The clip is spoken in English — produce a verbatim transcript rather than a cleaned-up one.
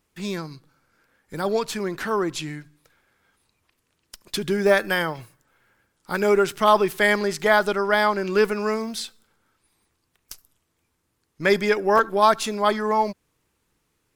Him. And I want to encourage you to do that now. I know there's probably families gathered around in living rooms, maybe at work watching while you're on